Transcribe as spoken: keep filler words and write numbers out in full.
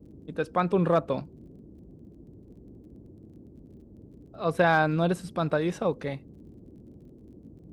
Y te espanto un rato. O sea, ¿no eres espantadiza o qué?